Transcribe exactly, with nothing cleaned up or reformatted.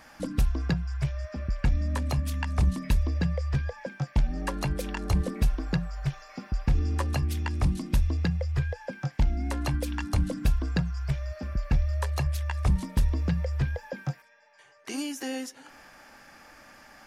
These days